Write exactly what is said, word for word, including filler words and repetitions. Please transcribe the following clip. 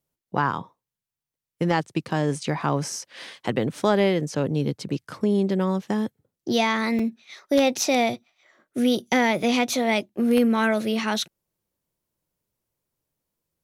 Wow. And that's because your house had been flooded and so it needed to be cleaned and all of that? Yeah, and we had to, re, uh, they had to like remodel the house.